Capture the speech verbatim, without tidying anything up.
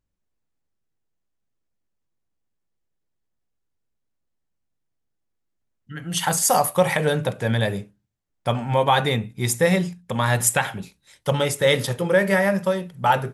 م- مش حاسسها افكار حلوه انت بتعملها دي. طب ما بعدين يستاهل؟ طب ما هتستحمل. طب ما يستاهلش هتقوم راجع يعني؟ طيب بعد